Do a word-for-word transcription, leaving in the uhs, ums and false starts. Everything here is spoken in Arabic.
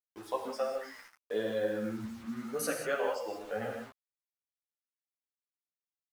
كورسات مثلا مسك فيها اصلا، فاهم؟